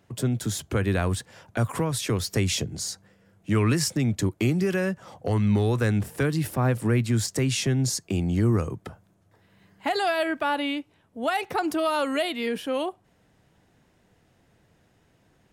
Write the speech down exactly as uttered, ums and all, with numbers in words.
important to spread it out across your stations. You're listening to Indiere on more than thirty-five radio stations in Europe. Hello everybody, welcome to our radio show.